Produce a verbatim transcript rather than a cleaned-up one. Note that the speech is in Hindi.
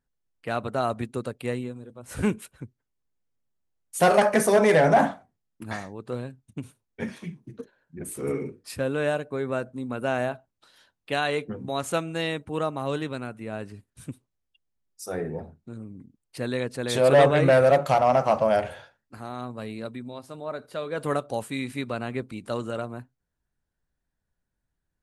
क्या पता, अभी तो तकिया ही है मेरे पास। सर रख के सो नहीं रहे हो ना? हाँ वो तो है। यस। चलो यार, कोई बात नहीं, मजा आया। क्या एक मौसम ने पूरा माहौल ही बना दिया आज। सही है। हम्म, चलेगा चलेगा, चलो चलो अभी भाई। मैं जरा खाना वाना खाता हूँ यार। हाँ भाई, अभी मौसम और अच्छा हो गया, थोड़ा कॉफी वीफी बना के पीता हूँ जरा मैं।